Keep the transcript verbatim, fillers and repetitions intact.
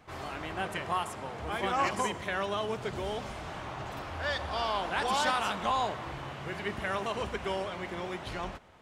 Well, I mean, that's okay. impossible. I know. We have to be parallel with the goal. Hey, oh, that's what? a shot on goal. We have to be parallel with the goal, and we can only jump